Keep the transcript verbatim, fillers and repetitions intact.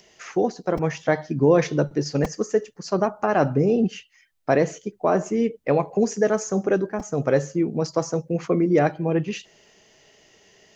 esforço para mostrar que gosta da pessoa, né? Se você, tipo, só dá parabéns, parece que quase é uma consideração por educação, parece uma situação com um familiar que mora distante.